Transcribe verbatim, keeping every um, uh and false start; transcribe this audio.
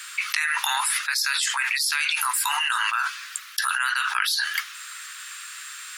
It them off as such when reciting a phone number to another person.